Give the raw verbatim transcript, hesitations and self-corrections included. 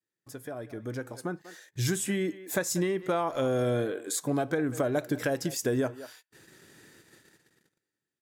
se faire avec BoJack Horseman. Je suis fasciné par euh, ce qu'on appelle enfin l'acte créatif, c'est-à-dire